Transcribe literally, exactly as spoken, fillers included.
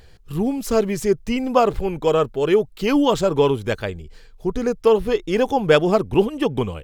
Room সার্ভিসে তিনবার phone করার পরেও কেউ আসার গরজ দেখায়নি। হোটেলের তরফে এরকম ব্যবহার গ্রহণযোগ্য নয়।